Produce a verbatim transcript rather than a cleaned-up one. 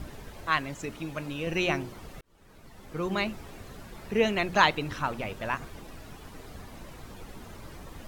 อ่านหนังสือพิมพ์วันนี้เรียงรู้ไหมเรื่องนั้นกลายเป็นข่าวใหญ่ไปละ